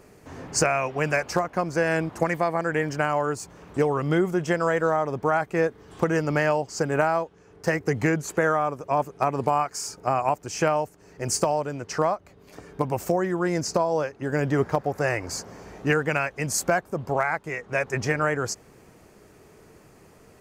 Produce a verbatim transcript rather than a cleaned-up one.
So when that truck comes in, twenty-five hundred engine hours, you'll remove the generator out of the bracket, put it in the mail, send it out, take the good spare out of the, off, out of the box, uh, off the shelf, install it in the truck. But before you reinstall it, you're gonna do a couple things. You're gonna inspect the bracket that the generator is